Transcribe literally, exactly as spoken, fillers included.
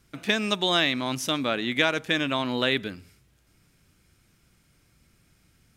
Pin the blame on somebody. You got to pin it on Laban.